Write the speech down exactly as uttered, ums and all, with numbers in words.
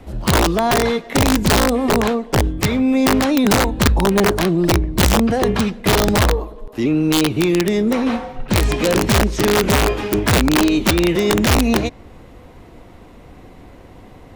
भलाई कई जोड़ तिमी नै हो one and only जिन्दगीको मोड तिमी हिँड्ने किस गर्दिन्छु तिमी हिँड्ने